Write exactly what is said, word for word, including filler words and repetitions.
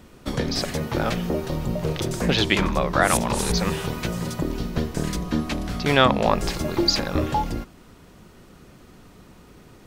Wait a second though. Let's just beat him over, I don't want to lose him. Do not want to lose him.